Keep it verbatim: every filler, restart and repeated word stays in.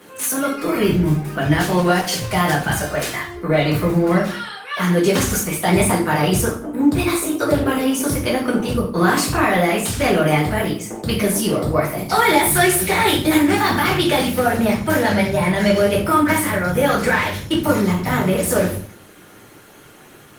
Solo tu ritmo, con Apple Watch cada paso cuenta. ¿Ready for more? Cuando llevas tus pestañas al paraíso, un pedacito del paraíso se queda contigo. Lush Paradise de L'Oréal Paris, because you are worth it. Hola, soy Sky, la nueva Barbie California. Por la mañana me voy de compras a Rodeo Drive y por la tarde surf.